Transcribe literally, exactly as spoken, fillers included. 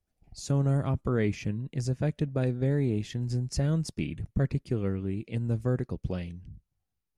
Sonar operation is affected by variations in sound speed, particularly in the vertical plane.